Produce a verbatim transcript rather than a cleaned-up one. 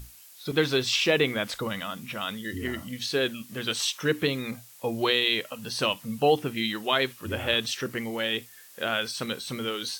So there's a shedding that's going on, John. You're, yeah. you're, you've said there's a stripping away of the self. And both of you, your wife for the yeah. head, stripping away uh, some, some of those